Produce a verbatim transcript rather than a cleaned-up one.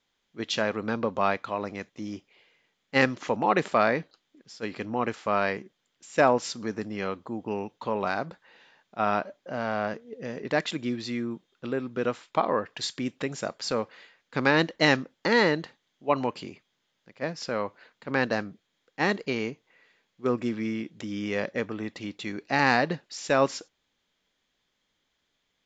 which I remember by calling it the M for modify. So you can modify cells within your Google Colab. Uh, uh, it actually gives you a little bit of power to speed things up. So Command M and one more key. Okay, so Command M and A will give you the uh, ability to add cells